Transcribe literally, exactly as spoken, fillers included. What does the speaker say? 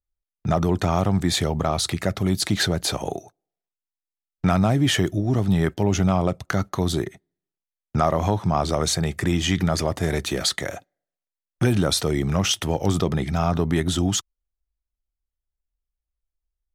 Nad oltárom visia obrázky katolíckych svätcov. Na najvyššej úrovni je položená lebka kozy. Na rohoch má zavesený krížik na zlatej retiaske. Vedľa stojí množstvo ozdobných nádobiek z úzkých